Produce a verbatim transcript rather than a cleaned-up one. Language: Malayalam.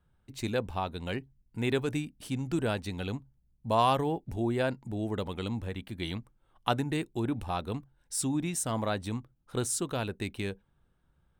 ചില ഭാഗങ്ങൾ നിരവധി ഹിന്ദു രാജ്യങ്ങളും ബാറോ ഭൂയാൻ ഭൂവുടമകളും ഭരിക്കുകയും അതിന്റെ ഒരു ഭാഗം സൂരി സാമ്രാജ്യം ഹ്രസ്വകാലത്തേക്ക്